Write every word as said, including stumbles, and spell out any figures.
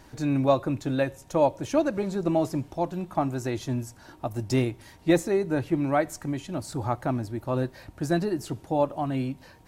And welcome to Let's Talk, the show that brings you the most important conversations of the day. Yesterday, the Human Rights Commission, or SUHACAM as we call it, presented its report on a